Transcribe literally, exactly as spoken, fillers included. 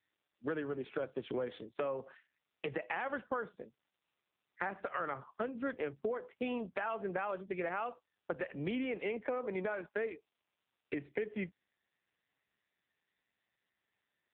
really, really stressed situation. So if the average person has to earn one hundred fourteen thousand dollars just to get a house, but the median income in the United States is fifty